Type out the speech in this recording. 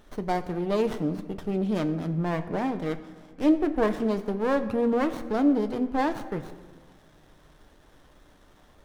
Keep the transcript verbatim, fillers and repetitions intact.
about the relations between him and Mark Wilder in proportion as the world grew more splendid and prosperous.